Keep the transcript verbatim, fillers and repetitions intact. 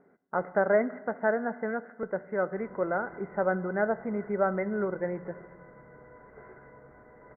Els terrenys passaren a ser una explotació agrícola i s'abandonà definitivament l'organització.